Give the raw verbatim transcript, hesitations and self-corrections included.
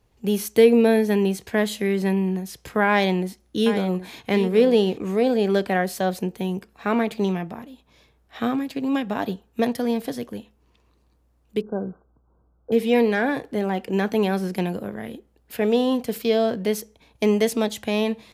these stigmas and these pressures and this pride and this ego, and, and ego. really, really look at ourselves and think, how am I treating my body? How am I treating my body, mentally and physically? Because if you're not, then like nothing else is gonna go right. For me to feel this in this much pain,